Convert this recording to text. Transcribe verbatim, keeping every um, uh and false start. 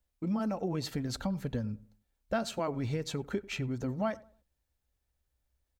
we might not always feel as confident. That's why we're here to equip you with the right